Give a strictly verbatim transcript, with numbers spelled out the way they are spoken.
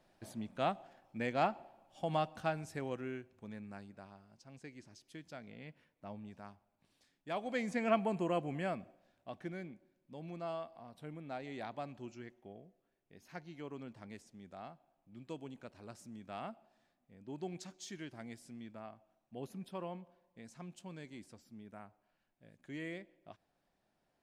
했습니까? 내가 험악한 세월을 보냈나이다. 창세기 사십칠 장에 나옵니다. 야곱의 인생을 한번 돌아보면 그는 너무나 젊은 나이에 야반 도주했고 사기 결혼을 당했습니다. 눈 떠보니까 달랐습니다. 노동 착취를 당했습니다. 머슴처럼 삼촌에게 있었습니다. 그의